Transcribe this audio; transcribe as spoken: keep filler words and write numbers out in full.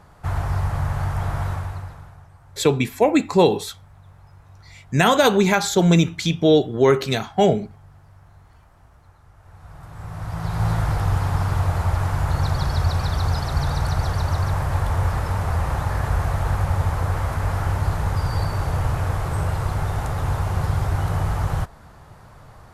So before we close, now that we have so many people working at home,